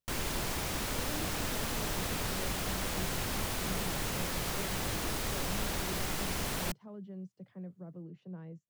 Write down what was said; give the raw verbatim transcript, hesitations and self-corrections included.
Intelligence to kind of revolutionize